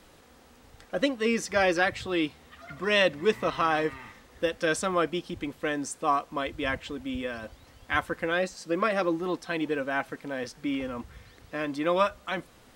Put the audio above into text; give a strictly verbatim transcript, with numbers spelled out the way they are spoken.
I think these guys actually bred with a hive that uh, some of my beekeeping friends thought might be actually be uh, Africanized. So they might have a little tiny bit of Africanized bee in them. And you know what? I'm